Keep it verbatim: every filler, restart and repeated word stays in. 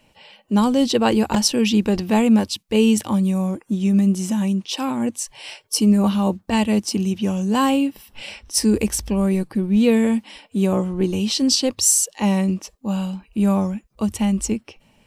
knowledge about your astrology, but very much based on your human design charts to know how better to live your life, to explore your career, your relationships, and, well, your authentic